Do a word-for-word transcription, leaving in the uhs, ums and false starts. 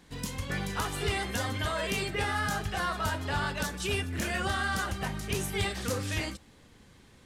А вслед за мной, ребята, ватага мчит крылата, и снег шуршит.